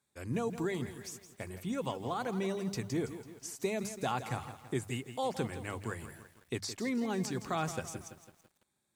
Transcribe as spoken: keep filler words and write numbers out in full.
The no-brainers. And if you have a lot of mailing to do, Stamps dot com is the ultimate no-brainer. It streamlines your processes